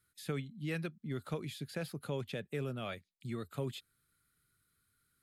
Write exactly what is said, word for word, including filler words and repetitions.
So you end up, you're a, co- you're a successful coach at Illinois. You were coach